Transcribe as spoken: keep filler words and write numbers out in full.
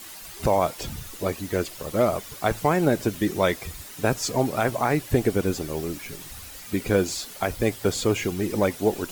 thought, like you guys brought up, I find that to be like, that's, I, I think of it as an illusion, because I think the social media, like what we're